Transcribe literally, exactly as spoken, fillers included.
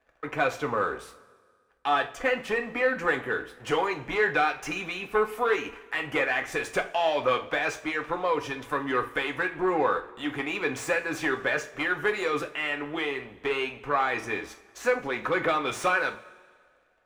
Customers. Attention beer drinkers, join beer dot t v for free and get access to all the best beer promotions from your favorite brewer. You can even send us your best beer videos and win big prizes. Simply click on the sign up